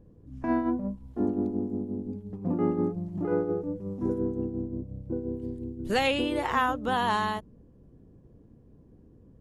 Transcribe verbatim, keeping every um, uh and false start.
Played out by